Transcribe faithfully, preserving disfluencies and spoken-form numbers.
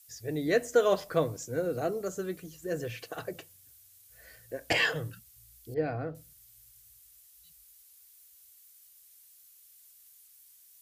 Wenn du jetzt darauf kommst, ne, dann das ist wirklich sehr, sehr stark. Ja.